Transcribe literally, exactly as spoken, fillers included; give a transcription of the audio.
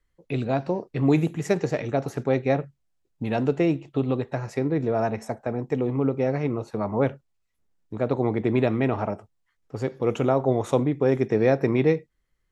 el gato es muy displicente, o sea, el gato se puede quedar mirándote y tú lo que estás haciendo y le va a dar exactamente lo mismo lo que hagas y no se va a mover. El gato como que te mira menos a rato. Entonces, por otro lado, como zombie puede que te vea, te mire